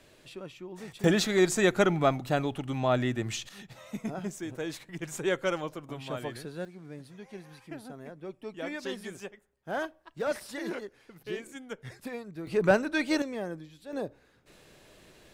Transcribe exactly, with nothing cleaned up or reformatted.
Aşı olduğu için... Talişka gelirse yakarım ben bu kendi oturduğum mahalleyi demiş. Talişka gelirse yakarım oturduğum Şafak mahalleyi. Şafak Sezer gibi benzin dökeriz biz ikimiz sana ya. Dök dök ya benzin. He? Yaz şey. Benzin dök. Ben de dökerim yani, düşünsene.